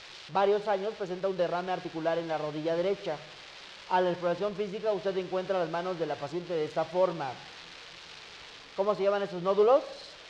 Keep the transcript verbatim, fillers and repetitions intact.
varios años presenta un derrame articular en la rodilla derecha. A la exploración física usted encuentra las manos de la paciente de esta forma. ¿Cómo se llaman esos nódulos?